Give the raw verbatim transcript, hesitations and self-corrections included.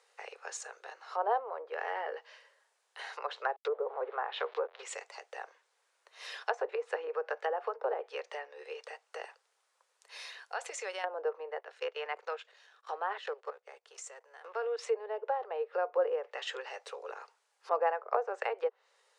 Eival szemben. Ha nem mondja el, most már tudom, hogy másokból kiszedhetem. Az, hogy visszahívott a telefontól, egyértelművé tette. Azt hiszi, hogy elmondok mindent a férjének, nos, ha másokból kell kiszednem, valószínűleg bármelyik lapból értesülhet róla. Magának az az egyet,